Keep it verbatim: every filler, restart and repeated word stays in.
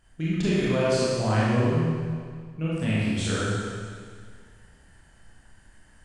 Will you take a glass of wine, Logan? No, thank you, sir.